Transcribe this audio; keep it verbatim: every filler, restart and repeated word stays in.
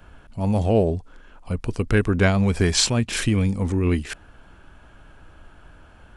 On the whole, I put the paper down with a slight feeling of relief.